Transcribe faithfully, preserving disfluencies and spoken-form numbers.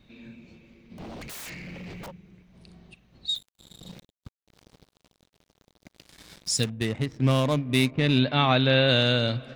سبح اسم ربك الأعلى